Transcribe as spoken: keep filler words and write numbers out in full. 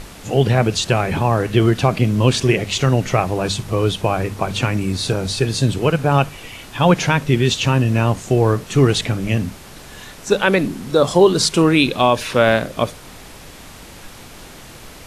Old habits die hard. They were talking mostly external travel, I suppose, by, by Chinese uh, citizens. What about how attractive is China now for tourists coming in? So, I mean, the whole story of, uh, of